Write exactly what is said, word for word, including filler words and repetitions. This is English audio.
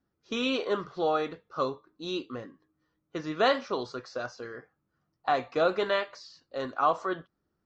He employed Pope Eatman, his eventual successor, at Guggenex and Alfred